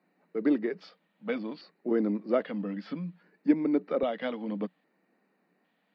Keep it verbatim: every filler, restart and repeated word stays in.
በቢል ጌትስ ቤዞስ ወይንም ዛከንበርግ ስም የምንጠራ አካል ሆኖ